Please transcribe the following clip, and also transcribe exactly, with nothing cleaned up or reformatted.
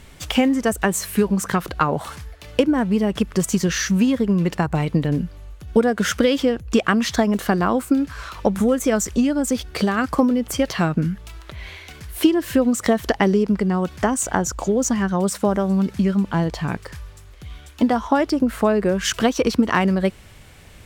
Kennen Sie das als Führungskraft auch? Immer wieder gibt es diese schwierigen Mitarbeitenden. Oder Gespräche, die anstrengend verlaufen, obwohl sie aus ihrer Sicht klar kommuniziert haben. Viele Führungskräfte erleben genau das als große Herausforderung in ihrem Alltag. In der heutigen Folge spreche ich mit einem Re-